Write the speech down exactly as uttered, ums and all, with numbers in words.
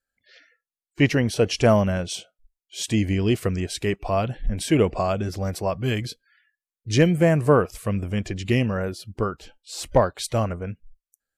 Featuring such talent as Steve Ely from the Escape Pod and Pseudopod as Lancelot Biggs, Jim Van Verth from the Vintage Gamer as Bert Sparks Donovan,